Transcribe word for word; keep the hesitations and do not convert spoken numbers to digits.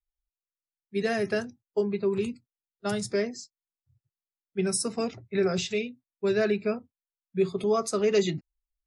بداية قم بتوليد لاين سبيس من الصفر إلى العشرين، وذلك بخطوات صغيرة جدا.